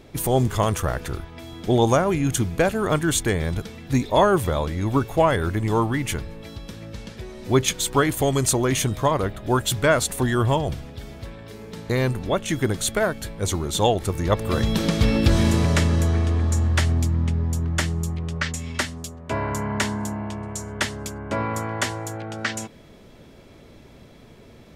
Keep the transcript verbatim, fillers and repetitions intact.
Foam Contractor will allow you to better understand the R value required in your region. Which spray foam insulation product works best for your home? And what you can expect as a result of the upgrade.